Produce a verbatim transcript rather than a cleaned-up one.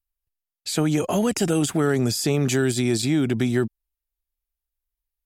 So you owe it to those wearing the same jersey as you to be your